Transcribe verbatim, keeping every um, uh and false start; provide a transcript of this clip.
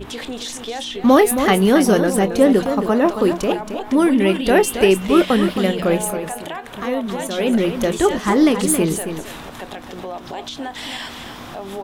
মই স্থানীয় জনজাতীয় লোকসকলৰ সৈতে মোৰ নৃত্যৰ ষ্টেপবোৰ অনুশীলন কৰিছিলোঁ আৰু নিজৰে নৃত্যটো ভাল লাগিছিল।